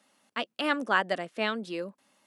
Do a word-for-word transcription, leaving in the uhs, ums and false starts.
I am glad that I found you.